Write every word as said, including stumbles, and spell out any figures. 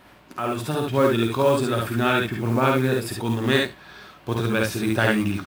allo stato attuale delle cose la finale più probabile secondo me potrebbe essere Italia-Inghilterra.